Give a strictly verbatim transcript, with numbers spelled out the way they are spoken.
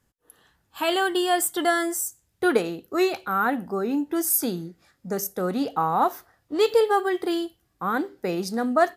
Hello dear students, today we are going to see the story of Little Bubble Tree on page number